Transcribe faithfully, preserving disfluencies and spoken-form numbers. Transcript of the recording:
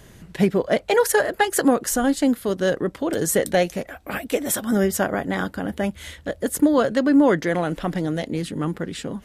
people. And also it makes it more exciting for the reporters that they go, right, get this up on the website right now kind of thing. It's more, there'll be more adrenaline pumping on that newsroom, I'm pretty sure.